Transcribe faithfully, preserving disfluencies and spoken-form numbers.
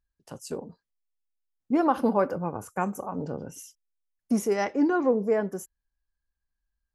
Meditation. Wir machen heute aber was ganz anderes. Diese Erinnerung während des